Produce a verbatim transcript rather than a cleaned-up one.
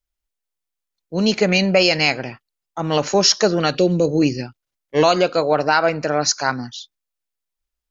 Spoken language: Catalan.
Únicament veia negre, amb la fosca d'una tomba buida, l'olla que guardava entre les cames.